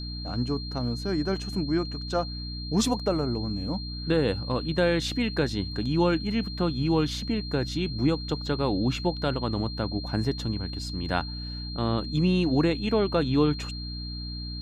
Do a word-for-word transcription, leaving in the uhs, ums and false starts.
안 좋다면서요? 이달 초순 무역 격자 오십억 달러를 넘었네요. 네, 어, 이달 십 일까지, 그러니까 이월 일일부터 이월 십일까지 무역 적자가 오십억 달러가 넘었다고 관세청이 밝혔습니다. 어, 이미 올해 일월과 이월 초